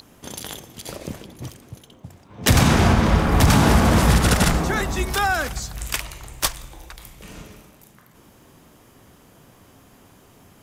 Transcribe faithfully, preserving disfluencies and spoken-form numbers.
Changing bags!